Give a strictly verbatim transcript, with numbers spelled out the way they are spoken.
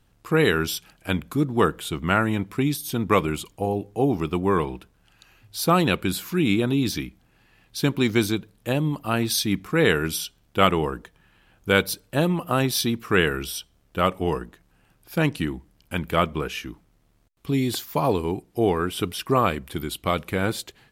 prayers, and good works of Marian priests and brothers all over the world. Sign-up is free and easy. Simply visit m i c prayers dot org. That's m i c prayers dot org. Thank you, and God bless you. Please follow or subscribe to this podcast